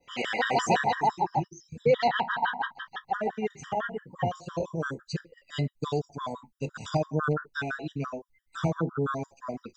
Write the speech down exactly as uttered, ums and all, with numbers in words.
It's hard to cross over to, and go from the cover, uh, you know, cover girl from the